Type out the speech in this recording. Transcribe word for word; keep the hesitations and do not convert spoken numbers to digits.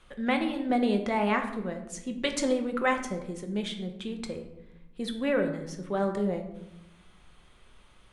But many and many a day afterwards he bitterly regretted his omission of duty, his weariness of well-doing.